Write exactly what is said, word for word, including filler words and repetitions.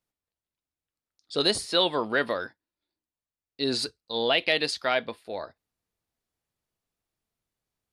So this Silver River is like I described before.